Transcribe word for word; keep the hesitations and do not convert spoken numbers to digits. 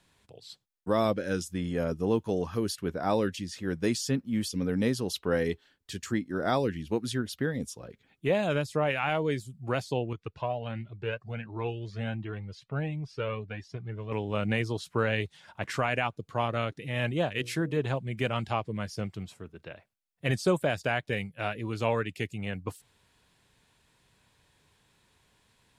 Rob, as the uh, the local host with allergies here, they sent you some of their nasal spray to treat your allergies. What was your experience like? Yeah, that's right. I always wrestle with the pollen a bit when it rolls in during the spring. So they sent me the little uh, nasal spray. I tried out the product, and yeah, it sure did help me get on top of my symptoms for the day. And it's so fast acting, uh, it was already kicking in before.